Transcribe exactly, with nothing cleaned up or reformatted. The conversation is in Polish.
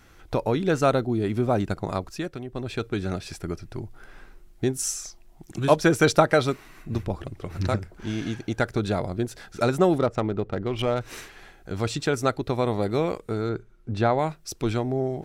to o ile zareaguje i wywali taką aukcję, to nie ponosi odpowiedzialności z tego tytułu. Więc opcja jest też taka, że dupochron trochę, tak? I, i, i tak to działa. Więc, ale znowu wracamy do tego, że właściciel znaku towarowego y, działa z poziomu